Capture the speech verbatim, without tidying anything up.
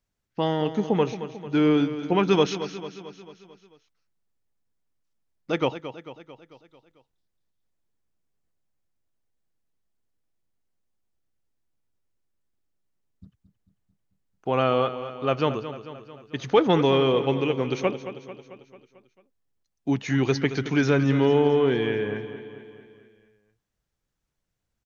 Enfin, que fromage? De fromage de vache. D'accord. Pour la, la viande. Et tu pourrais vendre, euh, vendre de la viande de cheval? Où tu respectes tous les animaux et...